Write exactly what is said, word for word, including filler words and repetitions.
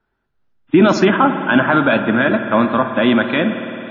دي نصيحة أنا حابب أقدمها لك لو أنت رحت أي مكان